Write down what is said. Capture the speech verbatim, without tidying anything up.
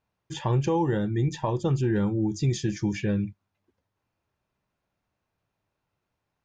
长洲人，明朝政治人物、进士出身。